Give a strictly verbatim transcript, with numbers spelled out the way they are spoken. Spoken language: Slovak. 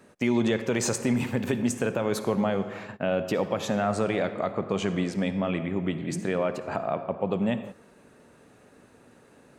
tí ľudia, ktorí sa s tými medveďmi stretávajú, skôr majú uh, tie opačné názory, ako, ako to, že by sme ich mali vyhubiť, vystrieľať a, a podobne.